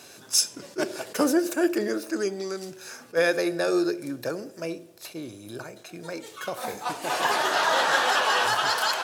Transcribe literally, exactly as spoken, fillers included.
Because it's taking us to England, where they know that you don't make tea like you make coffee.